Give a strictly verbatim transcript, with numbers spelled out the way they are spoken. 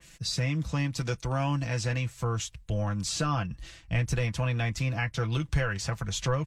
the same claim to the throne as any firstborn son. And today in twenty nineteen, actor Luke Perry suffered a stroke.